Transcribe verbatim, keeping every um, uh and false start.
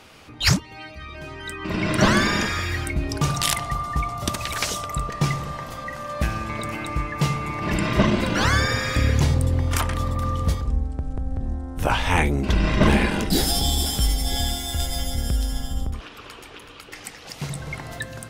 The Hanged Man.